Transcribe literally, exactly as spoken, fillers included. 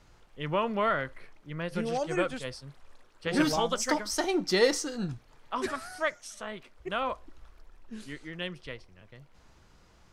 It won't work. You may as well you just give up, just... Jason. Jason, pull the trigger. Stop saying Jason. Oh, for frick's sake. No. Your, your name's Jason, okay?